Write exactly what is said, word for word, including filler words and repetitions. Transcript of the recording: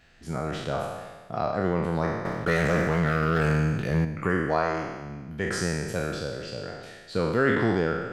and other stuff. Uh, everyone from like bands like Winger and, and Great White, and Vixen, et cetera, et cetera, et cetera. So very cool there.